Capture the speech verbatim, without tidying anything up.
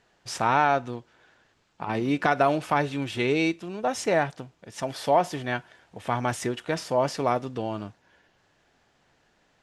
Assado. Aí cada um faz de um jeito, não dá certo. São sócios, né? O farmacêutico é sócio lá do dono.